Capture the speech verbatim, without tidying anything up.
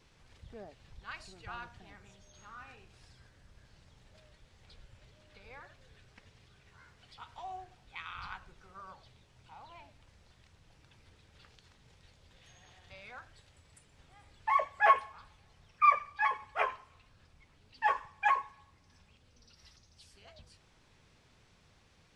Good. Nice job, Cammy. Nice. There. Uh oh, yeah, good girl. Okay. There.